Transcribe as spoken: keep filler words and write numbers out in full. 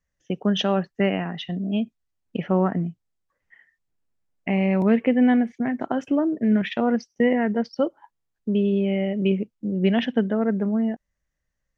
بس يكون شاور ساقع عشان ايه؟ يفوقني. آه وغير كده ان انا سمعت اصلا انه الشاور الساقع ده الصبح بي بي بينشط الدورة الدموية